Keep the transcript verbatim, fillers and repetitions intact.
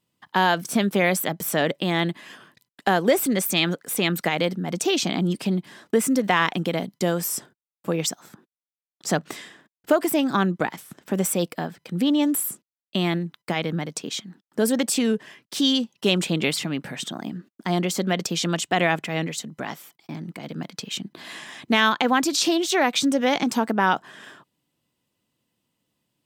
of Tim Ferriss' episode and uh, listen to Sam, Sam's guided meditation. And you can listen to that and get a dose for yourself. So focusing on breath for the sake of convenience and guided meditation. Those are the two key game changers for me personally. I understood meditation much better after I understood breath and guided meditation. Now, I want to change directions a bit and talk about